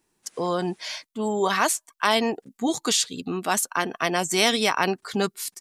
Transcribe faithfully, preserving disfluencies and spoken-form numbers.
Und du hast ein Buch geschrieben, was an einer Serie anknüpft,